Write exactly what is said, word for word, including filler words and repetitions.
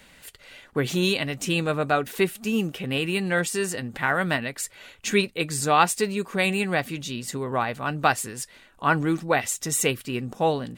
where he and a team of about fifteen Canadian nurses and paramedics treat exhausted Ukrainian refugees who arrive on buses en route west to safety in Poland.